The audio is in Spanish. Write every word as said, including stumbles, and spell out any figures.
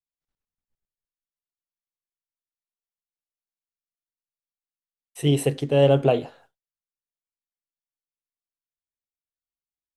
Sí, cerquita de la playa.